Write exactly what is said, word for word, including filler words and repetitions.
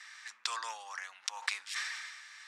il dolore un po' che